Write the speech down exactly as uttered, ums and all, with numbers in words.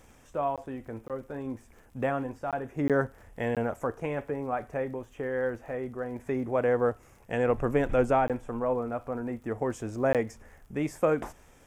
stall, so you can throw things down inside of here, and for camping, like tables, chairs, hay, grain, feed, whatever, and it'll prevent those items from rolling up underneath your horse's legs. These folks